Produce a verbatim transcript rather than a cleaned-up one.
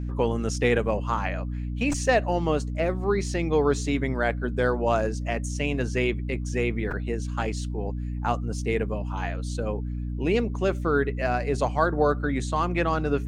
in the state of Ohio. He set almost every single receiving record there was at Saint Xavier, his high school out in the state of Ohio. So Liam Clifford uh, is a hard worker. You saw him get onto the